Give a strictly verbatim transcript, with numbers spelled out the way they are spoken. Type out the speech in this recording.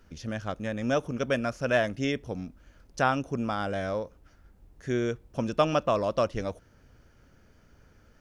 ใช่ไหมครับเนี่ยในเมื่อคุณก็เป็นนักแสดงที่ผมจ้างคุณมาแล้วคือผมจะต้องมาต่อล้อต่อเถียงกับ